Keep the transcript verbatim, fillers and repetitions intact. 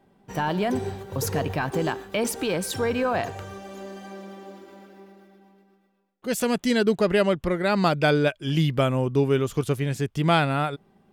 Italian o scaricate la S B S Radio app. Questa mattina dunque apriamo il programma dal Libano, dove lo scorso fine settimana